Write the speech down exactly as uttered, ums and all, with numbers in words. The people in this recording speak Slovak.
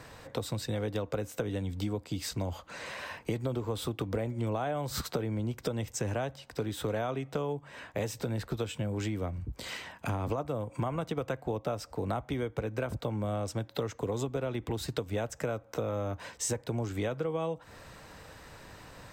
To som si nevedel predstaviť ani v divokých snoch. Jednoducho sú tu Brand New Lions, s ktorými nikto nechce hrať, ktorí sú realitou a ja si to neskutočne užívam. A Vlado, mám na teba takú otázku. Na pive pred draftom sme to trošku rozoberali, plus si to viackrát si sa k tomu už vyjadroval.